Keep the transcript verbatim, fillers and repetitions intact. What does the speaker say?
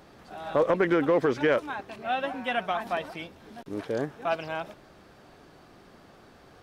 How, how big do the gophers get? Uh, they can get about five feet. Okay. Five and a half.